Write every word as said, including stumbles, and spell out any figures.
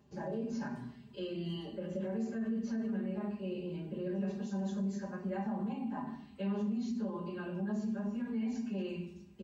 esta brecha, el, de cerrar esta brecha de manera que el empleo de las personas con discapacidad aumenta. Hemos visto en algunas situaciones que